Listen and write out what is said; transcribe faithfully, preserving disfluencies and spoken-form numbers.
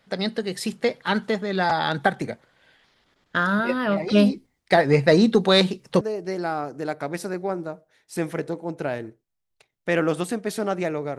que existe antes de la Antártica. Ah, Desde ok. ahí, ca- desde ahí tú puedes... tú- de, de la, de la cabeza de Wanda se enfrentó contra él. Pero los dos empezaron a dialogar.